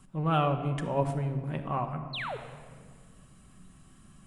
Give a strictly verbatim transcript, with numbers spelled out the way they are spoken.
Allow me to offer you my arm.